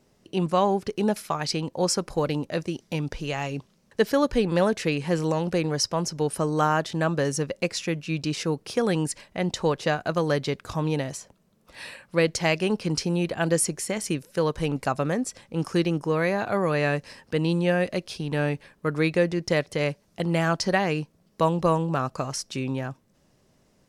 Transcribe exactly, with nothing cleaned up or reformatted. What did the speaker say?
involved in the fighting or supporting of the M P A. The Philippine military has long been responsible for large numbers of extrajudicial killings and torture of alleged communists. Red tagging continued under successive Philippine governments, including Gloria Arroyo, Benigno Aquino, Rodrigo Duterte, and now today, Bongbong Marcos Junior